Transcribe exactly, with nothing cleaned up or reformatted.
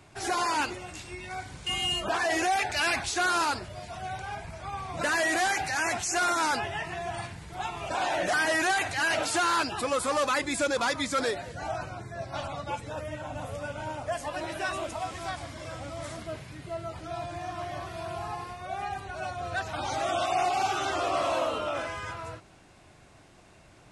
Direct action! Direct action! Direct action! চলো চলো ভাই পিছনে ভাই পিছনে